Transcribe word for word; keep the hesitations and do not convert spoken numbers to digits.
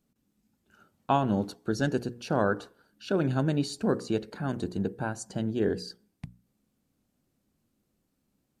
Arnold presented a chart showing how many storks he had counted in the past ten years.